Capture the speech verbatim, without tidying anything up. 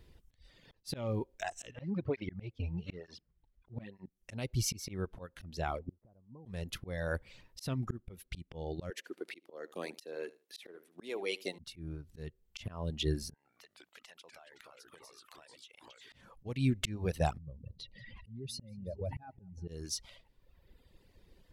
So I think the point that you're making is when an I P C C report comes out, you've got a moment where some group of people, large group of people, are going to sort of reawaken to the challenges and the potential dire consequences of climate change. What do you do with that moment? And you're saying that what happens is